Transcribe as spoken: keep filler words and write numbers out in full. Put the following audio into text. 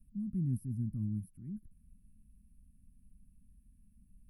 Sloppiness isn't always strength.